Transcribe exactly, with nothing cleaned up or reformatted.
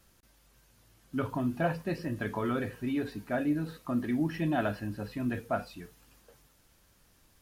Los contrastes entre colores fríos y cálidos contribuyen a la sensación de espacio.